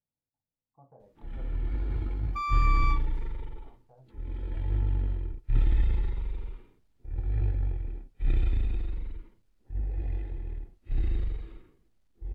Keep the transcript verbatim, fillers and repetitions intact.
Quant à la